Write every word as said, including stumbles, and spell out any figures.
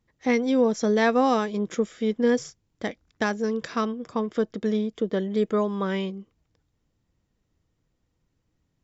and it was a level of intrusiveness that doesn't come comfortably to the liberal mind.